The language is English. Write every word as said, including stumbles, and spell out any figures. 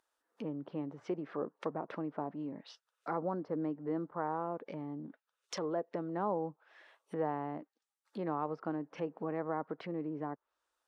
in Kansas City for, for about twenty-five years. I wanted to make them proud and to let them know that, you know, I was going to take whatever opportunities I